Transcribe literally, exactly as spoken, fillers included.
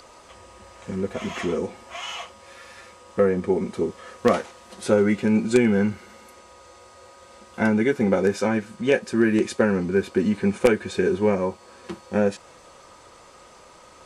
Okay, look at the drill. Very important tool. Right, so we can zoom in. And the good thing about this, I've yet to really experiment with this, but you can focus it as well. Uh,